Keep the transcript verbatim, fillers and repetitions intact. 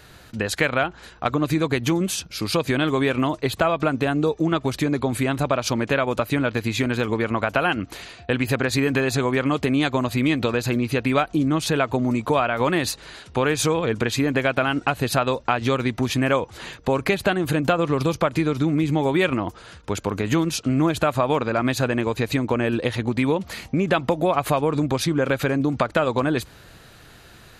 de Esquerra, ha conocido que Junts, su socio en el gobierno, estaba planteando una cuestión de confianza para someter a votación las decisiones del gobierno catalán. El vicepresidente de ese gobierno tenía conocimiento de esa iniciativa y no se la comunicó a Aragonés. Por eso, el presidente catalán ha cesado a Jordi Puigneró. ¿Por qué están enfrentados los dos partidos de un mismo gobierno? Pues porque Junts no está a favor de la mesa de negociación con el Ejecutivo, ni tampoco a favor de un posible referéndum pactado con el Estado.